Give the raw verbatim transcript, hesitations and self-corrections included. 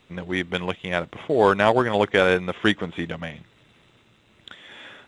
that we've been looking at it before. Now we're going to look at it in the frequency domain.